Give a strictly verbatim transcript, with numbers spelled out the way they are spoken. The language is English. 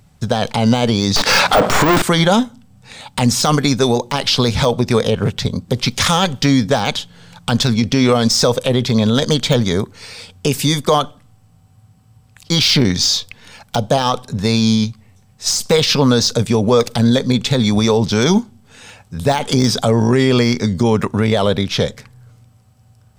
that, and that is a proofreader and somebody that will actually help with your editing. But you can't do that until you do your own self-editing. And let me tell you, if you've got issues about the specialness of your work, and let me tell you, we all do, that is a really good reality check.